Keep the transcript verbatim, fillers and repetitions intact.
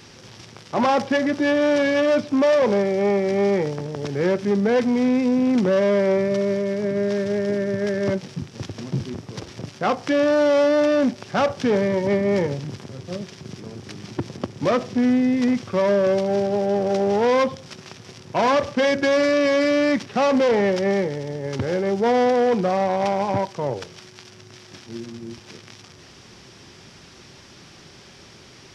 I'm gonna take it this morning if you make me mad. Captain, Captain, must be crossed. Our payday coming and it won't knock off.